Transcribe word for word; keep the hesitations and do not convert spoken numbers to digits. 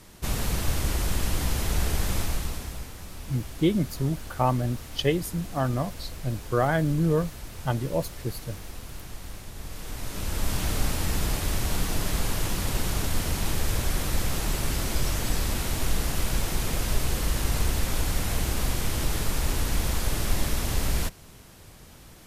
Im Gegenzug kamen Jason Arnott und Brian Muir an die Ostküste.